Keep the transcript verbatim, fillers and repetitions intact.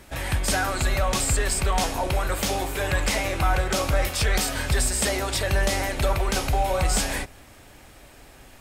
Sounds in your system, a wonderful feeling came out of the matrix, just to say you're chillin' and double the boys.